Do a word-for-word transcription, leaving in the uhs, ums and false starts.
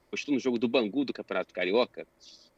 Gostou no jogo do Bangu do Campeonato Carioca?